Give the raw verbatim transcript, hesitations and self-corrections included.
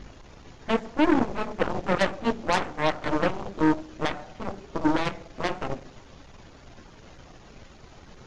As soon as the interactive whiteboard arranged in like